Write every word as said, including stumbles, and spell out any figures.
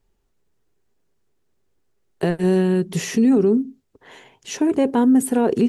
Ee, düşünüyorum. Şöyle ben mesela ilk